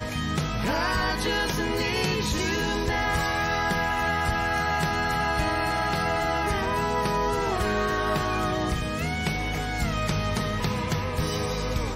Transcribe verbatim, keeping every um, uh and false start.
I just need you now.